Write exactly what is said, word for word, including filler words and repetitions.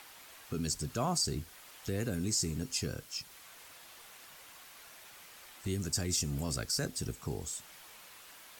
but Mister Darcy they had only seen at church. The invitation was accepted, of course,